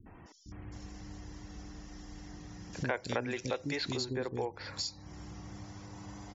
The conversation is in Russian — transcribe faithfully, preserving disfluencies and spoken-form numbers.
Как продлить подписку Sberbox?